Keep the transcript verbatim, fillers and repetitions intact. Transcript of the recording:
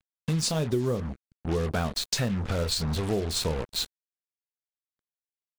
Inside the room were about ten persons of all sorts.